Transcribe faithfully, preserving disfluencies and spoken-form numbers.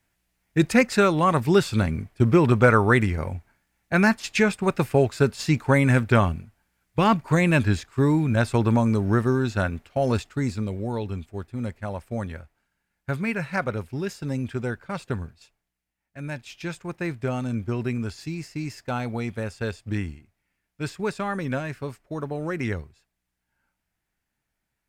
It takes a lot of listening to build a better radio, and that's just what the folks at C. Crane have done. Bob Crane and his crew, nestled among the rivers and tallest trees in the world in Fortuna, California, have made a habit of listening to their customers. And that's just what they've done in building the C C Skywave S S B, the Swiss Army knife of portable radios.